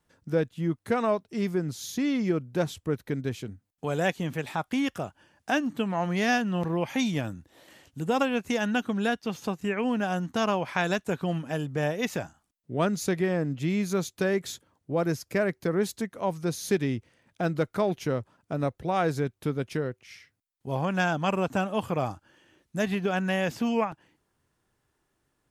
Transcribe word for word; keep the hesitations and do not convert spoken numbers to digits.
that you cannot even see your desperate condition. ولكن في الحقيقة أنتم عميان روحيا لدرجة أنكم لا تستطيعون أن تروا حالتكم البائسة. Once again, Jesus takes what is characteristic of the city and the culture and applies it to the church. وهنا مرة أخرى نجد أن يسوع